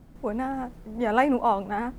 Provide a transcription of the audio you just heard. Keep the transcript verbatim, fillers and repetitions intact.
หัวหน้าอย่าไล่หนูออกนะ